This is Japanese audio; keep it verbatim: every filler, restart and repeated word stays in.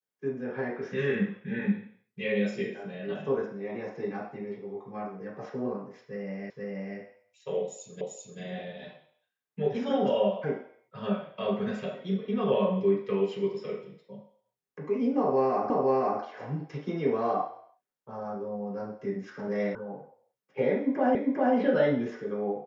全然早く進むうん、うん。やりやすいですね。いいなっていう、はい。そうですね、やりやすいなっていうイメージが僕もあるので、やっぱそうなんですね。で、そうっすね。そうっすね。もう今それこそ、は、はい。はい。あ、ごめんなさい。今、今はどういったお仕事されてるんですか？僕、今は、今は、基本的には、あの、なんていうんですかね、あの、転売、転売じゃないんですけど、